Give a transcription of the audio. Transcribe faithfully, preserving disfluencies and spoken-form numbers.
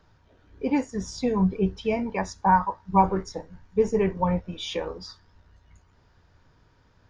It is assumed Etienne Gaspard Robertson visited one of these shows.